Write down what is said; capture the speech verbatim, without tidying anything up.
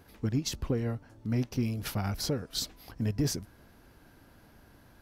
with each player making five serves. In addition,